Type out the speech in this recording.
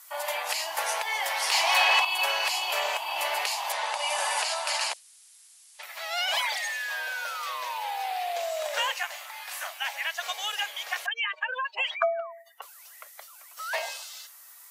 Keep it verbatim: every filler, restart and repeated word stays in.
そんなヘラチョコボールが味方に当たるわけ。